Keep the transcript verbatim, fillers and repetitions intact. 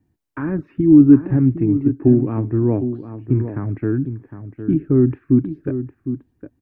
As he was attempting to pull out the rocks he encountered, he heard footsteps.